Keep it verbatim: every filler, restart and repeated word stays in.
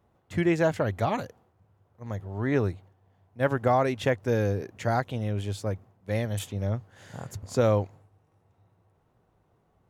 two days after I got it. I'm like, really? Never got it. He checked the tracking. It was just like vanished, you know? That's so